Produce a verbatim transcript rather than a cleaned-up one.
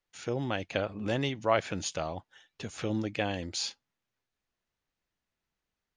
Filmmaker Leni Riefenstahl to film the games.